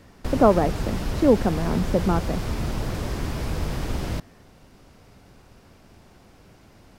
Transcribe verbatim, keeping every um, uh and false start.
It's all right, sir. She will come around, said Martha.